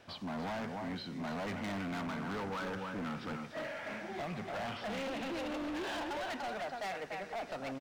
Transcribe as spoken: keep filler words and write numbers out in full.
My wife uses my right hand, and now my real wife, you know, it's like, I'm depressed. I want to talk about Saturday because I thought something